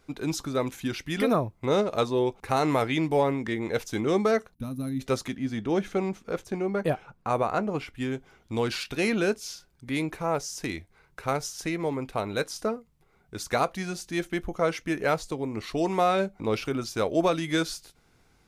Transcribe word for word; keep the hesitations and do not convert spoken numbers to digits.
Und insgesamt vier Spiele. Genau. Ne? Also Kahn Marienborn gegen F C Nürnberg. Da sage ich, das geht easy durch für den F C Nürnberg. Ja. Aber anderes Spiel, Neustrelitz gegen K S C. K S C momentan letzter. Es gab dieses D F B-Pokalspiel, erste Runde schon mal. Neustrelitz ist ja Oberligist.